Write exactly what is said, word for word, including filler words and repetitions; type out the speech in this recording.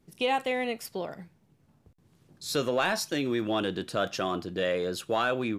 get out there and explore. So the last thing we wanted to touch on today is why we